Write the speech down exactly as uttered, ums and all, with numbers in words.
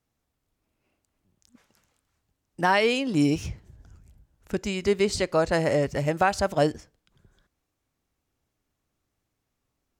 Nej, egentlig ikke. Fordi det vidste jeg godt, at, at han var så vred.